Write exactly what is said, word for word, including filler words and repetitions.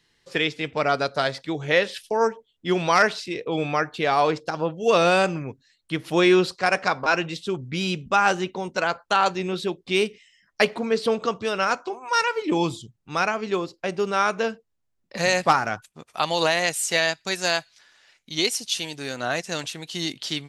três temporadas atrás, que o Rashford e o, Marci, o Martial estavam voando, que foi os caras acabaram de subir, base contratado e não sei o quê. Aí começou um campeonato maravilhoso, maravilhoso. Aí do nada, é, para. Amolece, é, pois é. E esse time do United é um time que, que